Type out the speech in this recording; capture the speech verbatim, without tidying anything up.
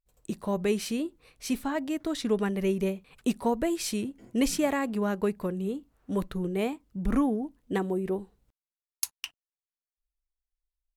Ikombe ici cibangĩtwo cirũmanĩrĩire. Ikombe ici nĩ cia rangi wa ngoikoni, mũtune, blue na mũirũ.